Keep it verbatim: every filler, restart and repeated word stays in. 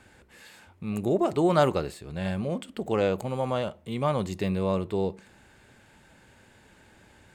ごばどうなるかですよね。もうちょっとこれこのまま今の時点で終わると